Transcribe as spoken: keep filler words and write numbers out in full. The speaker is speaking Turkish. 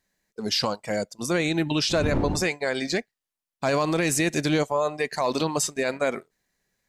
ve şu anki hayatımızda ve yeni buluşlar yapmamızı engelleyecek. Hayvanlara eziyet ediliyor falan diye kaldırılmasın diyenler